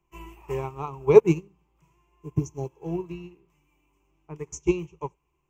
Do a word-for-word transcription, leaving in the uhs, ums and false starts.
Kaya nga ang wedding, it is not only an exchange of